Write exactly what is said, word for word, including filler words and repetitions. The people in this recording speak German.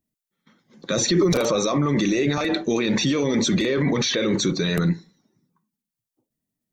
Das gibt unserer Versammlung Gelegenheit, Orientierungen zu geben und Stellung zu nehmen.